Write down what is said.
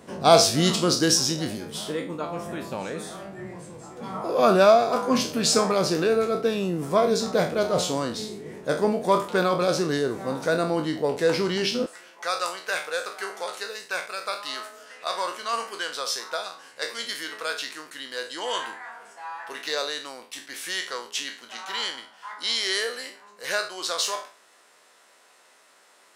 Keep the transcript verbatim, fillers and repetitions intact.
as vítimas desses indivíduos. Teria que mudar a Constituição, não é isso? Olha, a Constituição brasileira ela tem várias interpretações. É como o Código Penal brasileiro. Quando cai na mão de qualquer jurista, cada um interpreta, porque o código ele é interpretativo. Agora, o que nós não podemos aceitar é que o indivíduo pratique um crime hediondo, porque a lei não tipifica o tipo de crime, e ele reduz a sua